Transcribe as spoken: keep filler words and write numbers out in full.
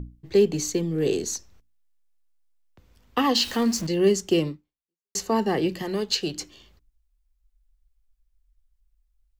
play the same race. Ash counts the race game. His father, you cannot cheat.